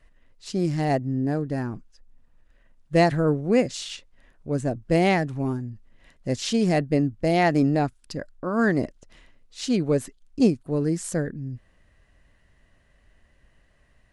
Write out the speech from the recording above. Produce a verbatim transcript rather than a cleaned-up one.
She had no doubt that her wish was a bad one, that she had been bad enough to earn it. She was equally certain.